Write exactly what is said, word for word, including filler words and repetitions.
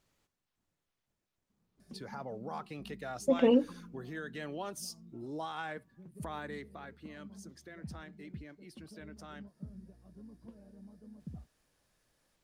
To have a rocking kick-ass life. Okay. We're here again once live Friday, five p.m. Pacific Standard Time, eight p.m. Eastern Standard Time.